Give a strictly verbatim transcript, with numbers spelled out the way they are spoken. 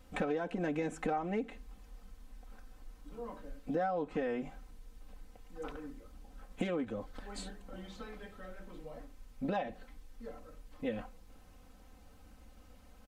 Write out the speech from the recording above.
Karyakin against Kramnik? They're okay. They're okay. Yeah, there you go. Here we go. Wait, are you saying that Kramnik was white? Black. Yeah, right. Yeah.